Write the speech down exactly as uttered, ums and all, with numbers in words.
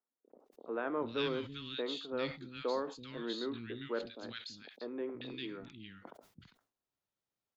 Alamo Village Bankrupt, dissolved and removed its website, ending an era.